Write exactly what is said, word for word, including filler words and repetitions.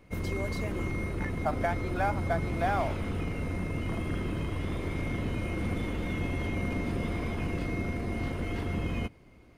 ทำการยิงแล้วทำการยิงแล้ว